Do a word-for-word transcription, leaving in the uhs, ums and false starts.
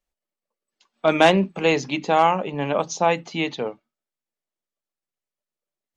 A man plays guitar in an outside theater.